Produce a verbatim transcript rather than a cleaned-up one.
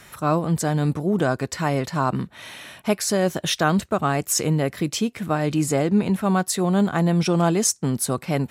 Frau und seinem Bruder geteilt haben. Hegseth stand bereits in der Kritik, weil dieselben Informationen einem Journalisten zur Kenntnis